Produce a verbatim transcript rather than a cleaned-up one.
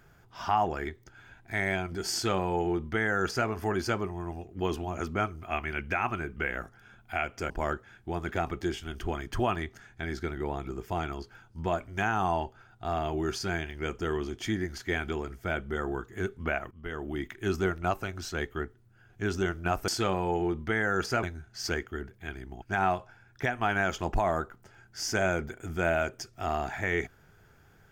Holly. And so Bear seven forty-seven was one, has been, I mean, a dominant Bear at uh, Park. Won the competition in twenty twenty, and he's going to go on to the finals. But now uh, we're saying that there was a cheating scandal in Fat Bear, work, Bear Week. Is there nothing sacred? Is there nothing? So Bear seven sacred anymore. Now, Katmai National Park said that, uh, hey,